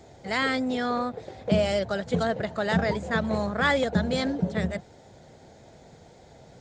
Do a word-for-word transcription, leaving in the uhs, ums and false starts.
el año, eh, con los chicos de preescolar realizamos radio también, ya que